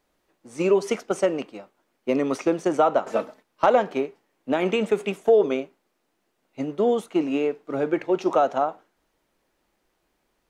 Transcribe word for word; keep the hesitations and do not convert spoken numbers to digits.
Zero point six percent ने किया, यानी मुस्लिम से ज्यादा ज्यादा। हालांकि नाइनटीन फिफ्टी फोर में हिंदूज के लिए प्रोहिबिट हो चुका था